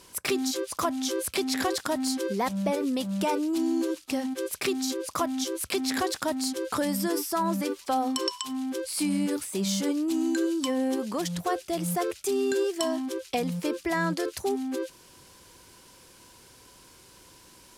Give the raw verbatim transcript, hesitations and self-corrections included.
Scritch, scrotch, scritch, scrotch, scrotch, la pelle mécanique. Scritch, scrotch, scritch, scrotch, scrotch, creuse sans effort. Sur ses chenilles, gauche, droite, elle s'active. Elle fait plein de trous.